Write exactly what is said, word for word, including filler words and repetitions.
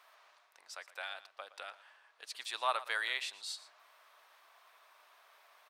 things like that. But uh, it gives you a lot of variations.